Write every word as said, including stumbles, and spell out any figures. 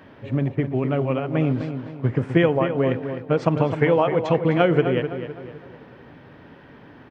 Many people will know what that means. We can feel like we're, sometimes feel like we're toppling over the edge.